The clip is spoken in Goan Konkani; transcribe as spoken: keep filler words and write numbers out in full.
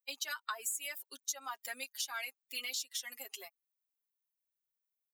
पुणेच्या आय सी एफ उच्च माध्यमीक शाळेत तिणें शिक्षण घेतलें.